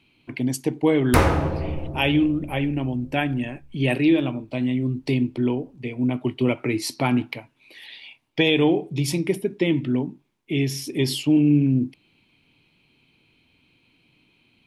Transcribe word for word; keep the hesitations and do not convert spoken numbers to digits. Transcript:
porque en este pueblo hay, un, hay una montaña y arriba de la montaña hay un templo de una cultura prehispánica. Pero dicen que este templo es, es un